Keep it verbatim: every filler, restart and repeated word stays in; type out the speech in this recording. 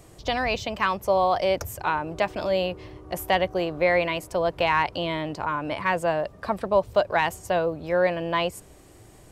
Generation console, it's um, definitely aesthetically very nice to look at, and um, it has a comfortable footrest, so you're in a nice